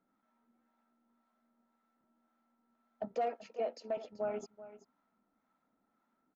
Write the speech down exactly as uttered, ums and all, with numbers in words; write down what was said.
And don't forget to make him wear his